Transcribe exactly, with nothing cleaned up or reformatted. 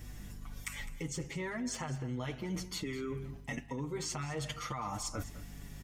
Its appearance has been likened to an oversized cross of